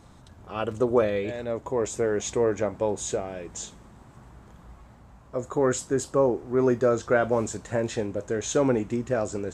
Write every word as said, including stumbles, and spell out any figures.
out of the way. And of course there is storage on both sides. Of course this boat really does grab one's attention, but there's so many details in this